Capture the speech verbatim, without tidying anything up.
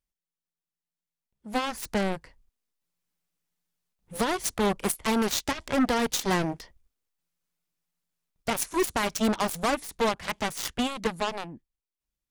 Wolfsburg. Wolfsburg ist eine Stadt in Deutschland. Das Fußballteam aus Wolfsburg hat das Spiel gewonnen.